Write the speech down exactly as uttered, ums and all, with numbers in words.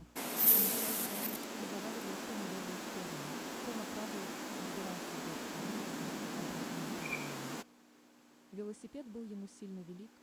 Велосипед был ему сильно велик,